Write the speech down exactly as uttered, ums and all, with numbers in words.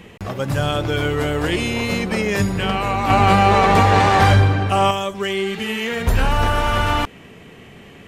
of another Arabian Night. Arabian Night.